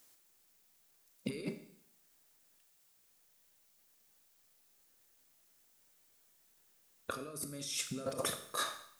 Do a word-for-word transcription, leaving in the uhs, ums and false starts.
ايه؟ خلاص ماشي، لا تقلق.